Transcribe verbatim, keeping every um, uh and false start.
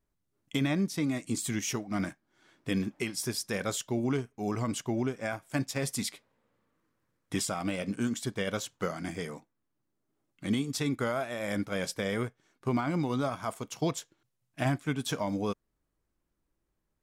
En anden ting er institutionerne. Den ældste datters skole, Ålholm Skole, er fantastisk. Det samme er den yngste datters børnehave. Men en ting gør, at Andreas Dave på mange måder har fortrudt, at han flyttede til området.